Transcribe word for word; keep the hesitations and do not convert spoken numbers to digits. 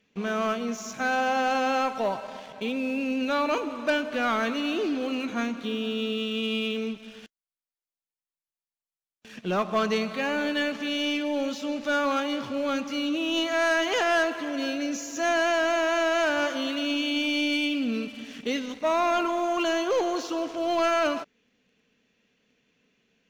وإسحاق إن ربك عليم حكيم لقد كان في يوسف وإخوته آيات للسائلين إذ قالوا ليوسف